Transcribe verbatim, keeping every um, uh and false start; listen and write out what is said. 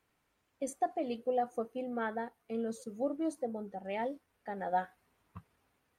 Esta película fue filmada en los suburbios de Montreal, Canadá.